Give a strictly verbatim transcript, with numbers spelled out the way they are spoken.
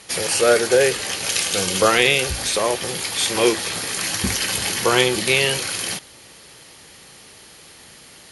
On Saturday, been brained, softened, smoked, brained again.